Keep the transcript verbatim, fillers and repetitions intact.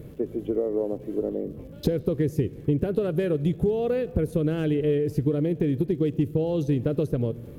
festeggerò a Roma sicuramente. Certo che sì. Intanto davvero di cuore, personali e sicuramente di tutti quei tifosi, intanto stiamo